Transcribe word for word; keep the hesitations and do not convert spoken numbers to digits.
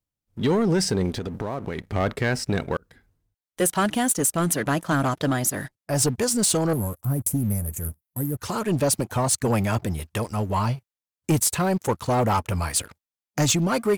You're listening to the Broadway Podcast Network. This podcast is sponsored by Cloud Optimizer. As a business owner or I T manager, are your cloud investment costs going up and you don't know why? It's time for Cloud Optimizer. As you migrate